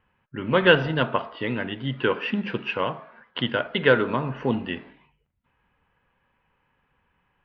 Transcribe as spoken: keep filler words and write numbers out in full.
Le magazine appartient à l'éditeur Shinchōsha, qui l'a également fondé.